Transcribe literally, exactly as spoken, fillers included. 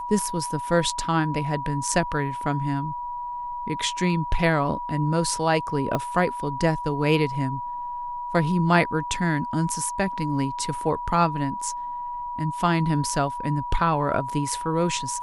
This was the first time they had been separated from him. Extreme peril and most likely a frightful death awaited him, for he might return unsuspectingly to Fort Providence and find himself in the power of these ferocious